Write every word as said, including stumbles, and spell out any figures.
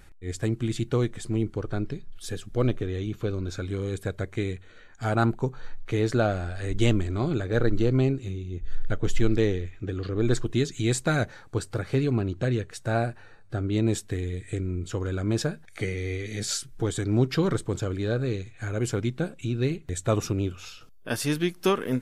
está implícito y que es muy importante. Se supone que de ahí fue donde salió este ataque a Aramco, que es la eh, Yemen, ¿no? La guerra en Yemen y la cuestión de, de los rebeldes hutíes y esta pues tragedia humanitaria que está también este en sobre la mesa, que es pues en mucho responsabilidad de Arabia Saudita y de Estados Unidos. Así es, Víctor.